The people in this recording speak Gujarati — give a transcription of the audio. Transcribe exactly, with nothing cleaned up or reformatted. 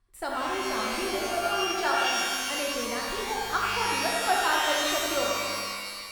તમારી સાંભળીને મને ઊંચા પડી અને તેનાથી હું આખો દિવસ પસાર કરી શક્યો.